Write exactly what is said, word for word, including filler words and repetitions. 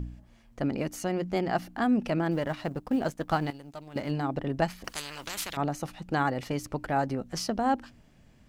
ثمانية وتسعين واثنين اف ام. كمان بنرحب بكل اصدقائنا اللي انضموا لنا عبر البث المباشر على صفحتنا على الفيسبوك راديو الشباب.